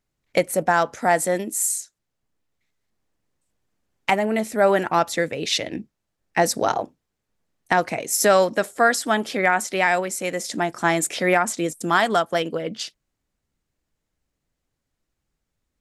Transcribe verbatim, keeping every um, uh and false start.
It's about presence. And I'm going to throw in observation as well. Okay, so the first one, curiosity, I always say this to my clients, curiosity is my love language.